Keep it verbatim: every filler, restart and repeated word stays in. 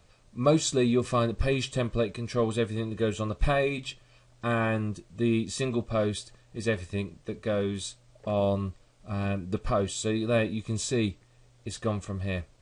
Mostly you'll find the page template controls everything that goes on the page, and the single post is everything that goes on um, the post. So there you can see it's gone from here.